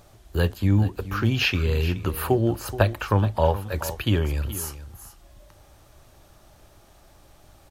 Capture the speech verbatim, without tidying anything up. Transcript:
that you appreciate the full spectrum of experience.